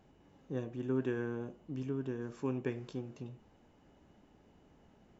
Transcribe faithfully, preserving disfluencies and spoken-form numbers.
ya below the below the phone banking thing